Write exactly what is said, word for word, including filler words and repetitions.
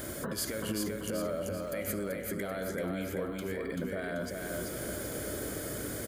The schedule, uh, thankfully, like the guys that we've worked with in the past,